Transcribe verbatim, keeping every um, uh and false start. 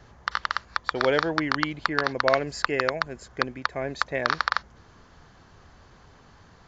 So whatever we read here on the bottom scale, it's going to be times ten.